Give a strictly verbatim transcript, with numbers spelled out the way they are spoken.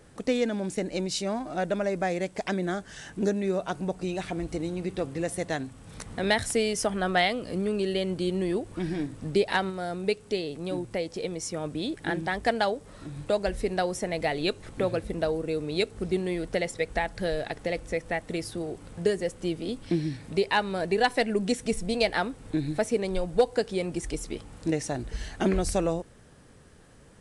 ku te yéen a moom seen émission dama lay bàyyi rek Amina nga nuyoo ak mbokk yi nga xamante ni ñu ngi toog di la seetaan. merci Soxna Mbayang ñu ngi leen di nuyu. di am mbégte ñëw tey ci émission bi en tant que ndaw. toogal fi ndaw Sénégal yëpp toogal fi ndaw réew mi yëpp di nuyu téléspectateur ak téléspectatrice su deux S T V. di am di rafetlu gis-gis bi ngeen am. fas yéene ñëw bokk ak yéen gis-gis bi. ndeysaan am na solo.